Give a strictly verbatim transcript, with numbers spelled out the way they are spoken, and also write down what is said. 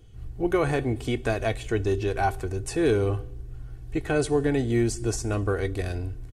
We'll go ahead and keep that extra digit after the two because we're going to use this number again